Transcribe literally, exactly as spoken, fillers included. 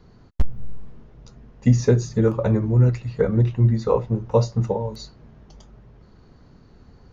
Dies setzt jedoch eine monatliche Ermittlung dieser offenen Posten voraus.